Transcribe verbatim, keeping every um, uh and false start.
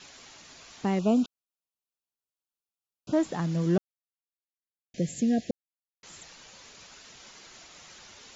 By venture, are no longer the Singapore.